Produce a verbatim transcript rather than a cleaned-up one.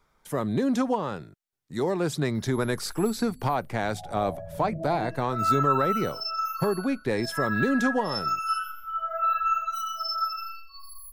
From noon to one, you're listening to an exclusive podcast of Fight Back on Zoomer Radio. Heard weekdays from noon to one.